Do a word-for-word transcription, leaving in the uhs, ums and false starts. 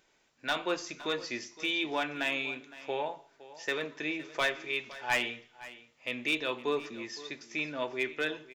Number sequence is T one nine four seven three five eight I and date of birth is sixteen of April